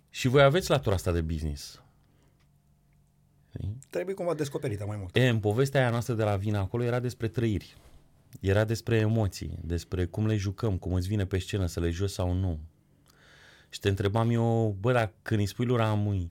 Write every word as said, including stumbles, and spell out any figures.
Și voi aveți latura asta de business. Trebuie cumva descoperită mai mult. E, în povestea aia noastră de la Vina acolo era despre trăiri. Era despre emoții, despre cum le jucăm, cum îți vine pe scenă să le joci sau nu. Și te întrebam eu, bă, dar când îi spui lui Ramui,